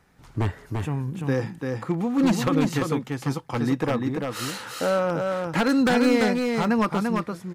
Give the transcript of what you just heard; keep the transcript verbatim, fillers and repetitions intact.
네, 네. 좀, 좀 네, 네. 그 부분이 그 저는 계속, 계속, 계속 걸리더라고요. 걸리더라고요. 어, 다른 당의 반응 어떻습니까? 반응 어떻습니까?